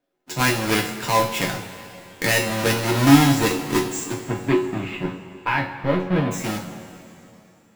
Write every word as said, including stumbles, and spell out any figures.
trying with culture, and when you lose it, it's, it's a big issue. I personally see